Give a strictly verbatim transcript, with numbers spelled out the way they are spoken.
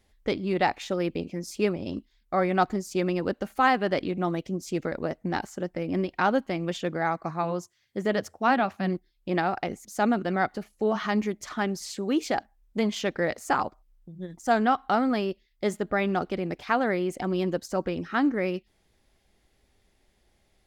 that you'd actually be consuming, or you're not consuming it with the fiber that you'd normally consume it with, and that sort of thing. And the other thing with sugar alcohols is that it's quite often, you know, some of them are up to four hundred times sweeter than sugar itself. Mm-hmm. So not only is the brain not getting the calories and we end up still being hungry,